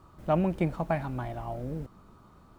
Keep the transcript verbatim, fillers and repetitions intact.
แล้วมึงกินเข้าไปทำไมเรา